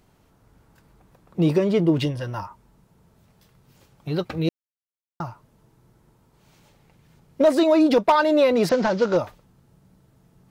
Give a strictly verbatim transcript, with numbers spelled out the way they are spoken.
你跟印度竞争啊？你这你啊？那是因为一九八零年你生产这个，